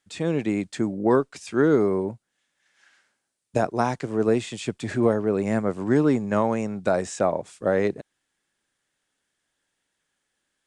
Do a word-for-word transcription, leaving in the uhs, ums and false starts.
opportunity to work through that lack of relationship to who I really am, of really knowing thyself, right?